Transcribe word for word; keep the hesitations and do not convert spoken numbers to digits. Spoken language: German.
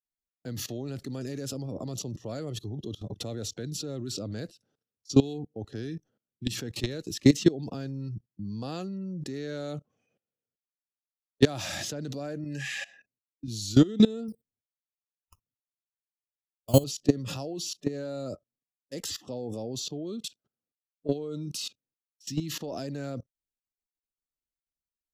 empfohlen, hat gemeint, ey, der ist am Amazon Prime, habe ich geguckt, Octavia Spencer, Riz Ahmed. So, okay, nicht verkehrt. Es geht hier um einen Mann, der ja seine beiden Söhne aus dem Haus der Ex-Frau rausholt und sie vor einer